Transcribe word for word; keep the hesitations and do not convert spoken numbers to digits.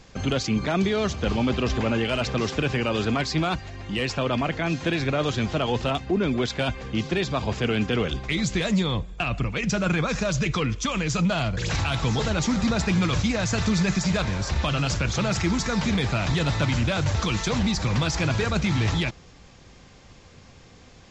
Temperaturas sin cambios, termómetros que van a llegar hasta los trece grados de máxima y a esta hora marcan tres grados en Zaragoza, uno en Huesca y tres bajo cero en Teruel. Este año, aprovecha las rebajas de Colchones Aznar. Acomoda las últimas tecnologías a tus necesidades. Para las personas que buscan firmeza y adaptabilidad, colchón visco más canapé abatible y